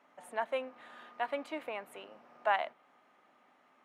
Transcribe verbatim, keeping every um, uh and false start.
It's nothing, nothing too fancy, but